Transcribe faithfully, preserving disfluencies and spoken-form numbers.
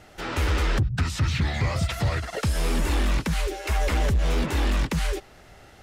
This is your last fight.